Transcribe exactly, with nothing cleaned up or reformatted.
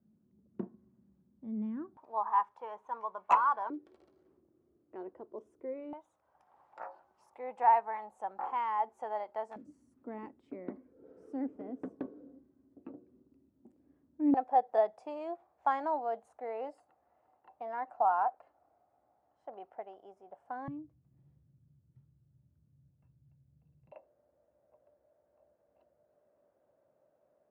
And now we'll have to assemble the bottom. Got a couple screws, screwdriver, and some pads so that it doesn't scratch your surface. We're going to put the two final wood screws in our clock. Should be pretty easy to find.